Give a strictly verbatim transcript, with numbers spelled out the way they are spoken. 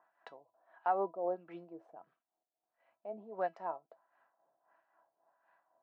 I will go and bring you some." And he went out.